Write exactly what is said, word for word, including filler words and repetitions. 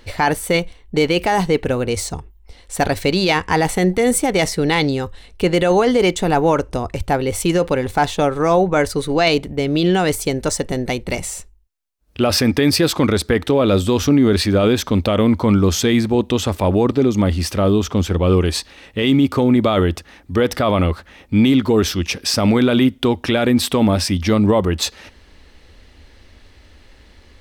quejarse de décadas de progreso. Se refería a la sentencia de hace un año que derogó el derecho al aborto, establecido por el fallo Roe versus Wade de mil novecientos setenta y tres. Las sentencias con respecto a las dos universidades contaron con los seis votos a favor de los magistrados conservadores: Amy Coney Barrett, Brett Kavanaugh, Neil Gorsuch, Samuel Alito, Clarence Thomas y John Roberts.